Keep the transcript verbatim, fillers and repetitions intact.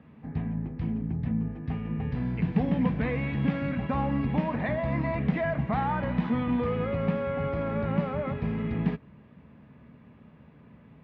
Ik voel me beter dan voorheen, ik ervaar het geluk.